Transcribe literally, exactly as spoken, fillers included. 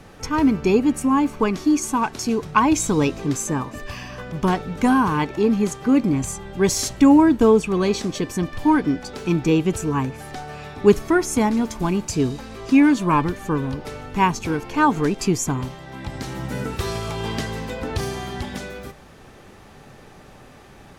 Time in David's life when he sought to isolate himself. But God, in His goodness, restored those relationships important in David's life. With First Samuel twenty-two, here's Robert Furrow, pastor of Calvary, Tucson.